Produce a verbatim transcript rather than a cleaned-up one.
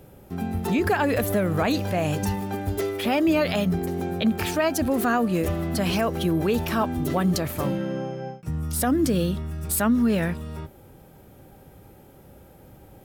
You got out of the right bed. Premier Inn. Incredible value to help you wake up wonderful. Someday, somewhere,